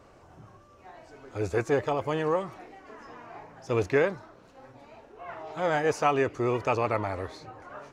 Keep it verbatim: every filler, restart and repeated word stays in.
I just did see a California roll. So it's good? All right, it's sadly approved. That's all that matters.